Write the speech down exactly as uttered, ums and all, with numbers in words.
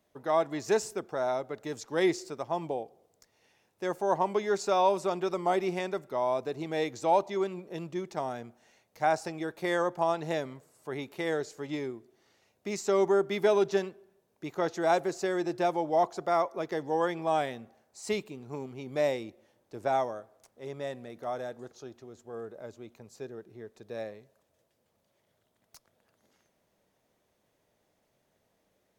For God resists the proud, but gives grace to the humble. Therefore humble yourselves under the mighty hand of God, that he may exalt you in, in due time, casting your care upon him, for he cares for you. Be sober, be vigilant, because your adversary the devil walks about like a roaring lion, seeking whom he may devour. Amen. May God add richly to his word as we consider it here today.